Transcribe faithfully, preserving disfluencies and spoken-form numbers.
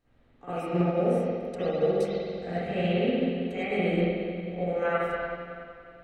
Os modd dod yr hen deulu olaf.